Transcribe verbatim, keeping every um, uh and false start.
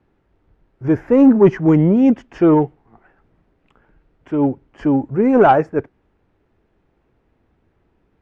the thing which we need to, to, to realize that